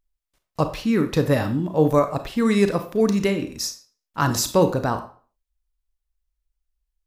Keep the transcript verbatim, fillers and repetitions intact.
appeared to them over a period of forty days, and spoke about